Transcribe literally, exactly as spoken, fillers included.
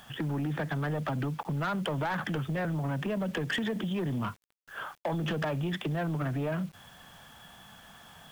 στη Βουλή, στα κανάλια παντού, κουνάνε το δάχτυλο στη Νέα Δημοκρατία με το εξής επιχείρημα. Ο Μητσοτάκης και η Νέα Δημοκρατία